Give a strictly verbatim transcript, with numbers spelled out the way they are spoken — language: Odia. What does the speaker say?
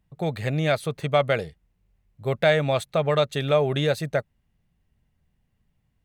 କୁ ଘେନି ଆସୁଥିବାବେଳେ, ଗୋଟାଏ ମସ୍ତବଡ଼ ଚିଲ ଉଡ଼ିଆସି ତା